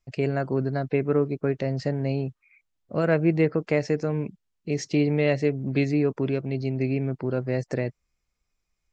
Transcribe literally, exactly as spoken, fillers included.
खेलना कूदना, पेपरों की कोई टेंशन नहीं। और अभी देखो कैसे तुम इस चीज में ऐसे बिजी हो, पूरी अपनी जिंदगी में पूरा व्यस्त रहते।